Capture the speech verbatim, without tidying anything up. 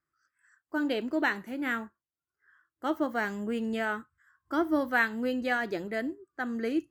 Quan điểm của bạn thế nào? Có vô vàn nguyên do, có vô vàn nguyên do dẫn đến tâm lý